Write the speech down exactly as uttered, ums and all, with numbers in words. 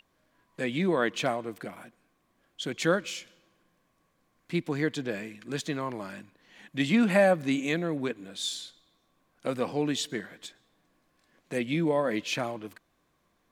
that you are a child of God. So church, people here today, listening online, do you have the inner witness of the Holy Spirit that you are a child of God?